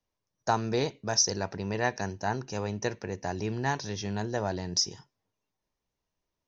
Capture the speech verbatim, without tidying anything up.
També va ser la primera cantant que va interpretar l'Himne Regional de València.